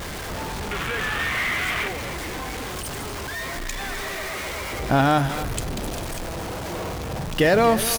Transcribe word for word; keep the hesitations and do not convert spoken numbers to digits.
Uh, get off